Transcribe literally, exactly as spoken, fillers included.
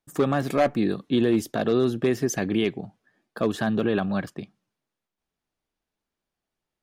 fue más rápido y le disparó dos veces a Griego, causándole la muerte.